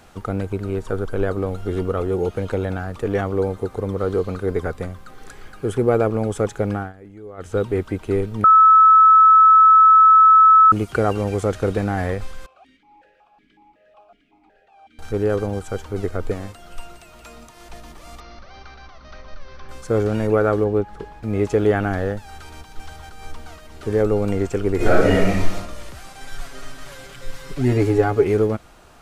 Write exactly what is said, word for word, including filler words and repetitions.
करने के लिए सबसे पहले आप लोगों को किसी ब्राउज़र को ओपन कर लेना है। चलिए आप लोगों को क्रोम ब्राउज़र ओपन करके दिखाते हैं। तो उसके बाद आप लोगों को सर्च करना है यू व्हाट्सएप ए पी के, लिख कर आप लोगों को सर्च कर देना है। चलिए आप लोगों को सर्च कर दिखाते हैं। सर्च होने के बाद आप लोगों को नीचे चले आना है। चलिए आप लोगों को नीचे चल के दिखाते हैं। ये देखिए जहाँ पर एरो